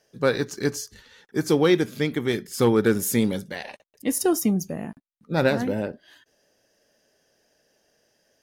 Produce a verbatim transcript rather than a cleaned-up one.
but it's it's it's a way to think of it so it doesn't seem as bad. It still seems bad. Not as right? bad.